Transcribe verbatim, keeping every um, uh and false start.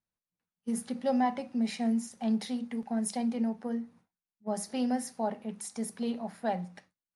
His diplomatic mission's entry to Constantinople was famous for its display of wealth.